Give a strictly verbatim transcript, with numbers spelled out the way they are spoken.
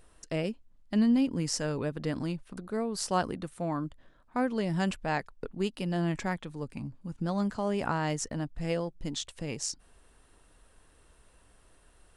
A, and innately so, evidently, for the girl was slightly deformed, hardly a hunchback, but weak and unattractive looking, with melancholy eyes and a pale, pinched face.